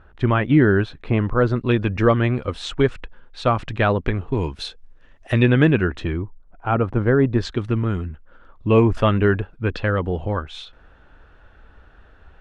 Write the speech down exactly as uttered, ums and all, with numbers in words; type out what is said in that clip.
To my ears came presently the drumming of swift, soft-galloping hoofs, and in a minute or two, out of the very disk of the moon, low thundered the terrible horse.